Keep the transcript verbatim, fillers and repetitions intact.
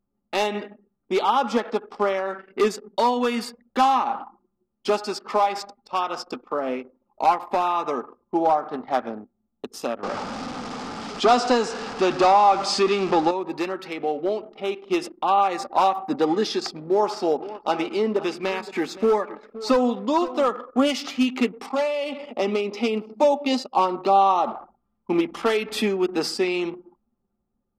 And the object of prayer is always God, just as Christ taught us to pray, "Our Father who art in heaven," et cetera. Just as the dog sitting below the dinner table won't take his eyes off the delicious morsel on the end of his master's fork, so Luther wished he could pray and maintain focus on God, whom he prayed to with the same